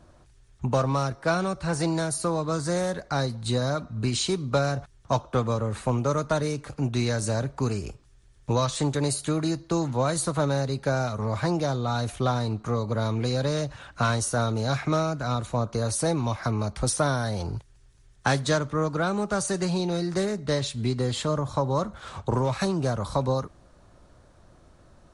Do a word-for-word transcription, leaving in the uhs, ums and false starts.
বর্মারকানো থাজিন্না সোয়াবাজের আইজা বিশিববার অক্টোবরের পনেরো তারিখ দুই হাজার কুড়ি Washington studio to voice of America Rohingya life line programme লিয়ারে আইসামি Ahmad আর ফতে আছে মোহাম্মদ হুসাইন। আইজার প্রোগ্রামত আছে দেহিন ওইলদে দেশ বিদেশর খবর, রোহিঙ্গার খবর।